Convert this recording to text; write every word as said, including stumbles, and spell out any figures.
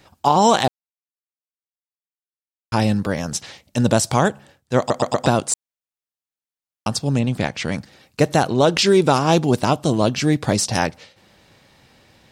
all high-end brands. And the best part, they're about responsible manufacturing. Get that luxury vibe without the luxury price tag.